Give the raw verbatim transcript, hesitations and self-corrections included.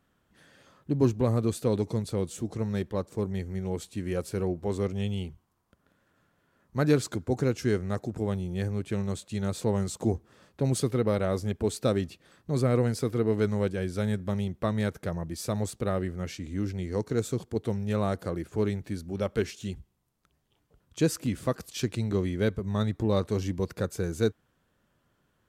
Ľuboš Blaha dostal dokonca od súkromnej platformy v minulosti viacero upozornení. Maďarsko pokračuje v nakupovaní nehnuteľností na Slovensku. Tomu sa treba rázne postaviť, no zároveň sa treba venovať aj zanedbaným pamiatkam, aby samosprávy v našich južných okresoch potom nelákali forinty z Budapešti. Český fact-checkingový web manipulátoři bodka cé zet